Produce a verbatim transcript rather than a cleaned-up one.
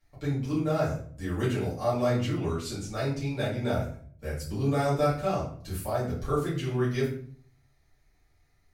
Shopping Blue Nile, the original online jeweler since nineteen ninety-nine. That's Blue Nile dot com to find the perfect jewelry gift.